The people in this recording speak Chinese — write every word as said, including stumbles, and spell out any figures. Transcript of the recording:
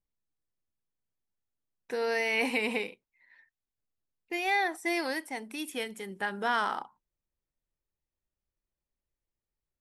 对，对呀，所以我就讲第一题很简单吧。